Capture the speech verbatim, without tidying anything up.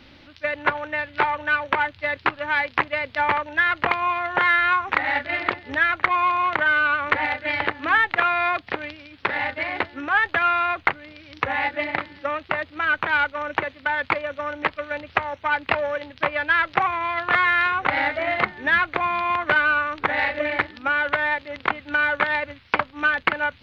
Sitting on that log, now watch that to the height, do that dog. Now go around, rabbit. Now go around, rabbit. My dog trees, rabbit. My dog trees, rabbit. Gonna catch my cow, gonna catch it by the tail, gonna make her run the call pot and pour it in the pail. Now go around, rabbit. Now go around, rabbit. My rabbit did my rabbit, skip my ten up.